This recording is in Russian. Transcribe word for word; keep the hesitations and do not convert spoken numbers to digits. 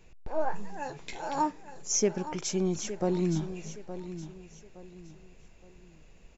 все приключения чиполлино